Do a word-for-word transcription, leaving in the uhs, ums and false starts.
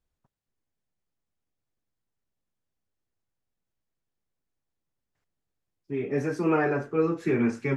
Sí, esa es una de las producciones que